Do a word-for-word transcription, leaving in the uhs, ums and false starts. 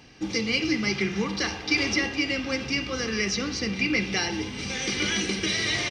Montenegro y Michael Murta, quienes ya tienen buen tiempo de relación sentimental.